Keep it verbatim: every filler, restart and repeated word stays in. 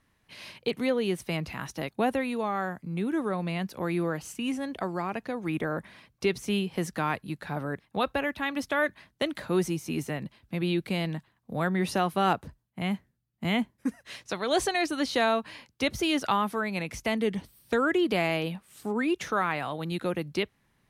It really is fantastic. Whether you are new to romance or you are a seasoned erotica reader, Dipsea has got you covered. What better time to start than cozy season? Maybe you can warm yourself up. Eh? Eh? So for listeners of the show, Dipsea is offering an extended thirty-day free trial when you go to dip